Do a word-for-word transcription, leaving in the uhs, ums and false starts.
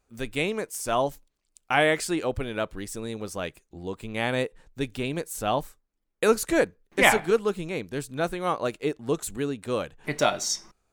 the game itself, I actually opened it up recently and was like looking at it. The game itself, it looks good. It's yeah. a good looking game. There's nothing wrong. Like, it looks really good. It does.